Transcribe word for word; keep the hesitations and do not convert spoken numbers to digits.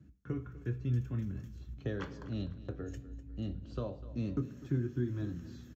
Cook fifteen to twenty minutes. Carrots in, pepper in, salt in. Cook two to three minutes.